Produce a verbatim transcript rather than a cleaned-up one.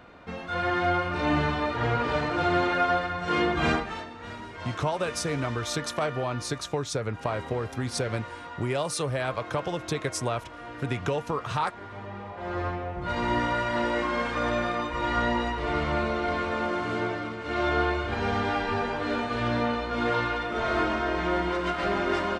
You call that same number, six five one, six four seven, five four three seven. We also have a couple of tickets left for the Gopher Hockey.